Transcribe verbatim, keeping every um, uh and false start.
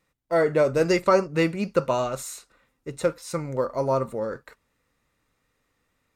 All right, no, then they find they beat the boss. It took some work, a lot of work.